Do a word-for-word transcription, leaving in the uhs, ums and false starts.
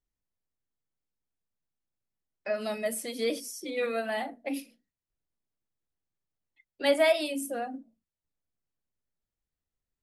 O nome é sugestivo, né? Mas é isso.